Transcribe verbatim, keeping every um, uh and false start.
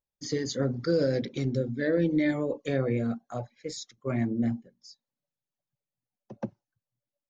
Inferences are good in the very narrow area of histogram methods.